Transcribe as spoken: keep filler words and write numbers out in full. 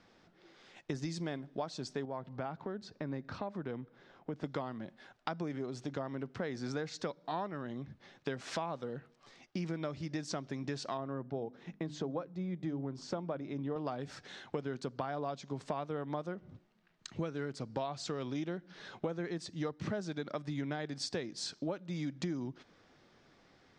is these men, watch this, they walked backwards and they covered him with the garment. I believe it was the garment of praise. Is they're still honoring their father even though he did something dishonorable. And so what do you do when somebody in your life, whether it's a biological father or mother, whether it's a boss or a leader, whether it's your president of the United States, what do you do